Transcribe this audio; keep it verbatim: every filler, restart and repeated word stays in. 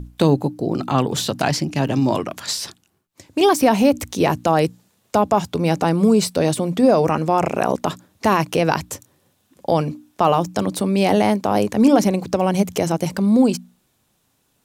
toukokuun alussa taisin käydä Moldovassa. Millaisia hetkiä tai tapahtumia tai muistoja sun työuran varrelta tämä kevät on palauttanut sun mieleen? Tai, tai millaisia niin kuin, tavallaan hetkiä sä oot ehkä muist,